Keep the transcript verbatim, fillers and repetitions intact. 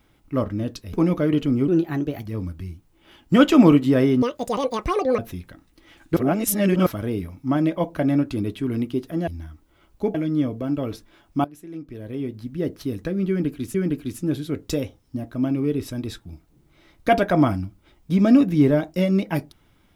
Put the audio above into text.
lornet e onyo kayude to ng'euru ni an be ajawo maber nyocho moro ji ahinya e tiare e prime duma thika do fulani sineno no fareyo mane ok kaneno tiende chulo nikech anyana ko alo nyiewo bundles mag siling piero ariyo jibi achiel tawinjo wende Kristo wende Kristina Suso te nyaka mane were Sunday school kata kamano gima nodhiera en ni